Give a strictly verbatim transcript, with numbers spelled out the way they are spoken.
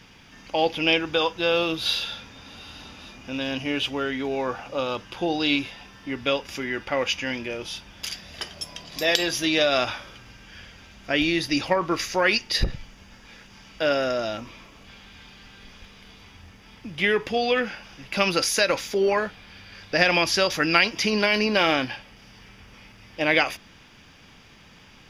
alternator belt goes, and then here's where your uh, pulley, your belt for your power steering goes. That is the uh, I use the Harbor Freight uh, gear puller. It comes a set of four. They had them on sale for nineteen ninety-nine, and I got